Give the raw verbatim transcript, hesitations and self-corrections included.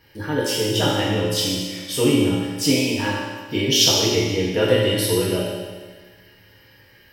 它的前项还没有清，所以呢，建议它点少一点点，不要再点所谓的